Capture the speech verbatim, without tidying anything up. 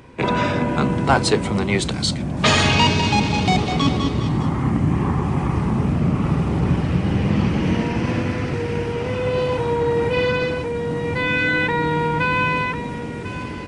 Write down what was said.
And that's it from the news desk.